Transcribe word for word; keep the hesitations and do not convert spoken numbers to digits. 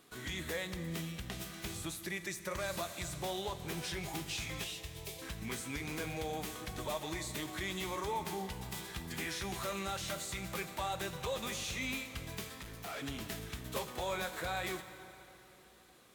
Твій геній, зустрітись треба із болотним, чим хучіш. Ми з ним немов два близнюки ні в року. Двіжуха наша всім припаде до душі. А ні, то полякаю.